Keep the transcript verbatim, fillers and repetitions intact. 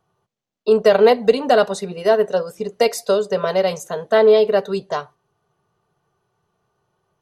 Internet brinda la posibilidad de traducir textos de manera instantánea y gratuita.